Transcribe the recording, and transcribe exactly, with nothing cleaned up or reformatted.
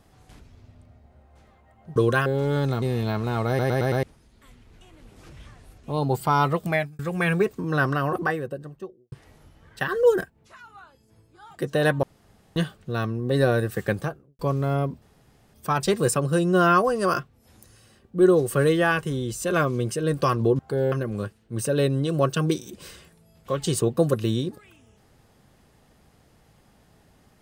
Đồ đang làm như này làm nào đây? Đây, đây, đây. Oh, một pha Rockman, Rockman không biết làm nào nó bay vào tận trong trụ. Chán luôn ạ. À. Cái teleport nhá, làm bây giờ thì phải cẩn thận. Còn uh, pha chết vừa xong hơi ngáo anh em ạ. Build đồ của Freya thì sẽ là mình sẽ lên toàn bốn cơ này mọi người. Mình sẽ lên những món trang bị có chỉ số công vật lý